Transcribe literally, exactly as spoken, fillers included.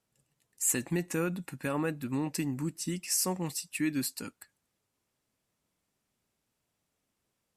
Cette méthode peut permettre de monter une boutique sans constituer de stock.